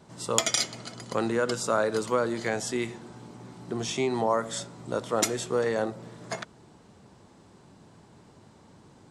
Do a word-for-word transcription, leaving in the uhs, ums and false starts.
So on the other side as well, you can see the machine marks. Let's run this way, and